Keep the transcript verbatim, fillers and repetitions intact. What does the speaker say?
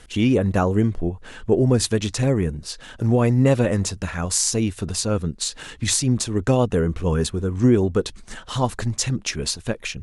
She and Dalrymple were almost vegetarians, and why never entered the house save for the servants, who seemed to regard their employers with a real but half-contemptuous affection.